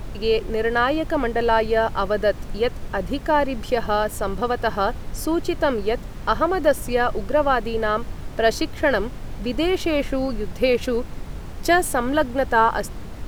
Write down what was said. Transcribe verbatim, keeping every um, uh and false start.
ये निर्णायकमण्डलाय अवदत् यत् अधिकारिभ्यः सम्भवतः सूचितं यत् अहमदस्य उग्रवादीनां प्रशिक्षणं विदेशेषु युद्धेषु च संलग्नता अस्ति।